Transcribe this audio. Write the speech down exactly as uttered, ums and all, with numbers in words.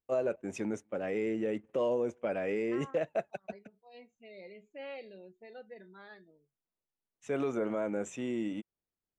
toda la atención es para ella y todo es para ella. Ay, no puede ser, es celos, celos de hermanos. Celos de hermana, sí.